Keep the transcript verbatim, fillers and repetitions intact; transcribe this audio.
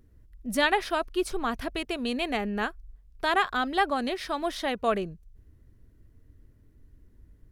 যাঁরা সবকিছু মাথা পেতে মেনে নেন না, তাঁরা আমলাগণের সমস্যায় পড়েন।